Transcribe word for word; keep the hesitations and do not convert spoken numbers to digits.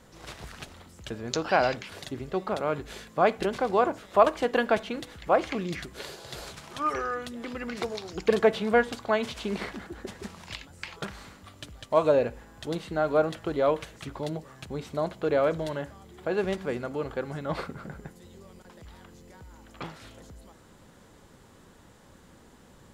Vem teu caralho. Vem teu caralho. Vai, tranca agora. Fala que você é trancatinho. Vai, seu lixo. Trancatinho versus client team. Ó, galera. Vou ensinar agora um tutorial de como... Vou ensinar um tutorial. É bom, né? Faz evento, velho. Na boa, não quero morrer, não.